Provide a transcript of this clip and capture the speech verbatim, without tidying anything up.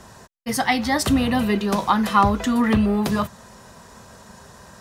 Okay, so I just made a video on how to remove your